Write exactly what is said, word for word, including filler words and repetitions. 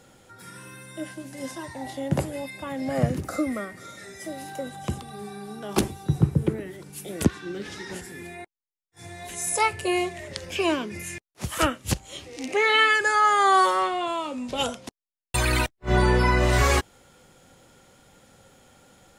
If you do second chance, you'll find my Akuma. So no, right, and much doesn't. Second chance. Ha! Venom!